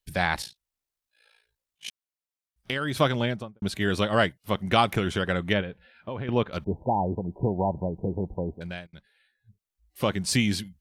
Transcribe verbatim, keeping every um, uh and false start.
that. Ares fucking lands on Themyscira, is like, all right, fucking God Killer's here, I gotta get it. Oh, hey, look, a disguise, let me kill Rob Bright, take her place, and then fucking sees